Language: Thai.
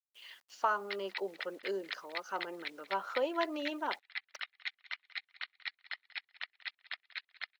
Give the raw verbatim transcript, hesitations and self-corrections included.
ฟังในกลุ่มคนอื่นเขาอะค่ะ มันเหมือนแบบว่า เฮ้ย วันนี้แบบ